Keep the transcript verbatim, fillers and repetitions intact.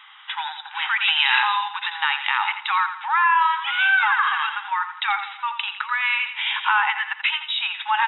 Trolls pretty uh, with a nice out. Dark brown, yeah. Some of the more dark smoky grays, uh, and then the pink cheeks. One